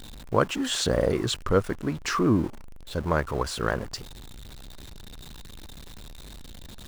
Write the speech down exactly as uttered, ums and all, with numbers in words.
"What you say is perfectly true," said Michael with serenity.